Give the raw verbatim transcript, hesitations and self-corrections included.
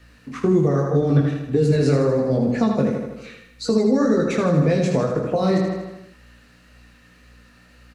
improve our own business, our own company. So the word or term benchmark applies